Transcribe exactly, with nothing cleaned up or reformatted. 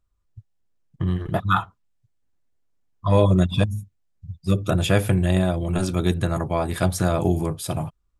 مم. احنا اه انا شايف بالظبط، انا شايف ان هي مناسبة جدا اربعة، دي خمسة اوفر بصراحة.